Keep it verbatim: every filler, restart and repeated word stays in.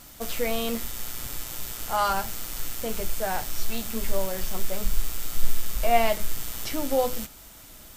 train. Uh, I think it's a speed controller or something. Add two volts